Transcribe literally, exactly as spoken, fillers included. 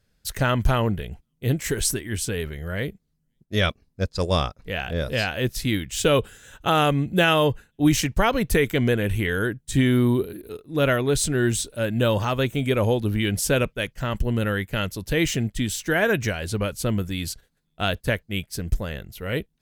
It's compounding interest that you're saving, right? Yeah, that's a lot. Yeah, yes. yeah, it's huge. So um, now we should probably take a minute here to let our listeners uh, know how they can get a hold of you and set up that complimentary consultation to strategize about some of these uh, techniques and plans, right?